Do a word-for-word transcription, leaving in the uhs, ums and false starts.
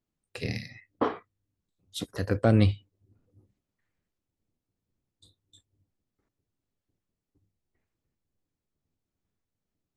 Oke, masuk catatan nih.